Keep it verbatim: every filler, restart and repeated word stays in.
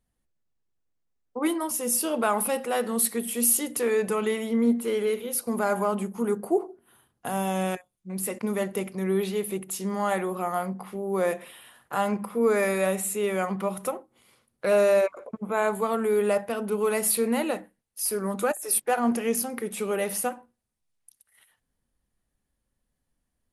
Oui, non, c'est sûr. Bah, en fait, là, dans ce que tu cites, euh, dans les limites et les risques, on va avoir du coup le coût. Euh, donc, cette nouvelle technologie, effectivement, elle aura un coût, euh, un coût euh, assez euh, important. Euh, on va avoir le, la perte de relationnel. Selon toi, c'est super intéressant que tu relèves ça.